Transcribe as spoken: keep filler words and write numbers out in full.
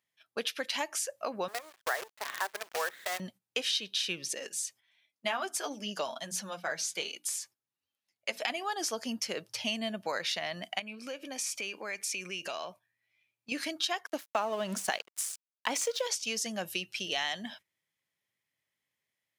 which protects a woman's right to have an abortion if she chooses. Now it's illegal in some of our states. If anyone is looking to obtain an abortion and you live in a state where it's illegal, you can check the following sites. I suggest using a V P N.